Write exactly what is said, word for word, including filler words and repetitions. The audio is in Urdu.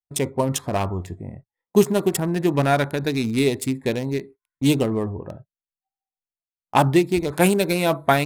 چیک پوائنٹس خراب ہو چکے ہیں، کچھ نہ کچھ ہم نے جو بنا رکھا تھا کہ یہ اچیو کریں گے، یہ گڑبڑ ہو رہا ہے۔ آپ دیکھیے گا کہیں نہ کہیں آپ پائیں